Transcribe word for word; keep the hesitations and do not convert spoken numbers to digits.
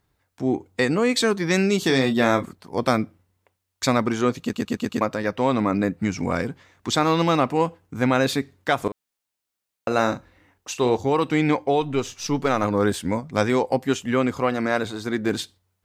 που ενώ ήξερα ότι δεν είχε για όταν ξαναμπριζώθηκε και, και, και, και, και για το όνομα NetNewsWire, που σαν όνομα να πω δεν μ' αρέσει καθόλου, αλλά στο χώρο του είναι όντως σούπερ αναγνωρίσιμο. Δηλαδή όποιος λιώνει χρόνια με αρ ες ες readers